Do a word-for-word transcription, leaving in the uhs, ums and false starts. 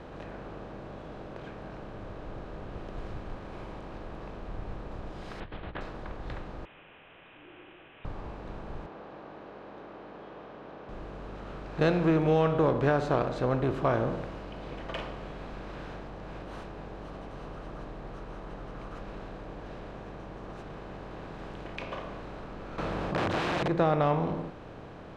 Then we move on to Abhyasa seventy-five. Kitanam